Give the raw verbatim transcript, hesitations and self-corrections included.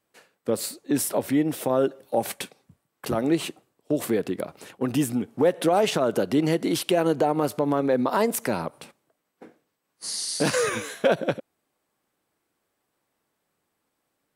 Das ist auf jeden Fall oft klanglich hochwertiger. Und diesen Wet-Dry-Schalter, den hätte ich gerne damals bei meinem M eins gehabt.